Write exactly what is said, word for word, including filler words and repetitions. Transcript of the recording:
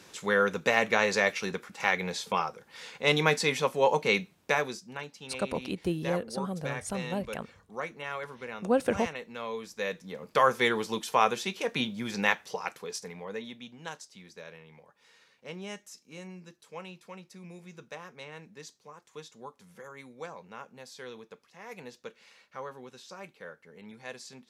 It's where the bad guy is actually the protagonist's father. And you might say to yourself, well, okay, that was nineteen eighty, that worked back then, but right now everybody on the planet knows that, you know, Darth Vader was Luke's father, so you can't be using that plot twist anymore. That you'd be nuts to use that anymore. And yet, in the twenty twenty-two movie, The Batman, this plot twist worked very well. Not necessarily with the protagonist, but, however, with a side character. And you had a